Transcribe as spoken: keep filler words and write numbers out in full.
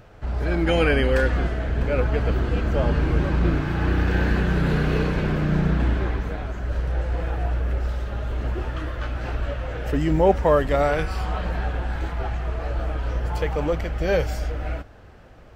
It isn't going anywhere. We gotta get the heat valve moving. For you Mopar guys, take a look at this.